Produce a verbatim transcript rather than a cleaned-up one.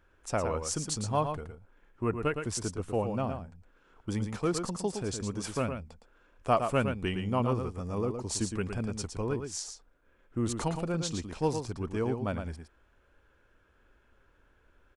Tower Simpson Harker, who had breakfasted before nine, was in close consultation with his friend, that friend being none other than the local superintendent of police, who was confidentially closeted with the old man in his